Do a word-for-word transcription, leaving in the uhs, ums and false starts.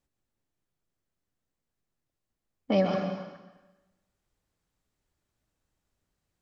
Eyvah.